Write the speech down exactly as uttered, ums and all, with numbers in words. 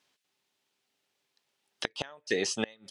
The county is named